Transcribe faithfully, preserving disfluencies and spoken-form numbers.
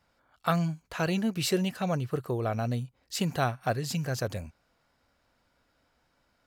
आं थारैनो बिसोरनि खामानिफोरखौ लानानै सिन्था आरो जिंगा जादों।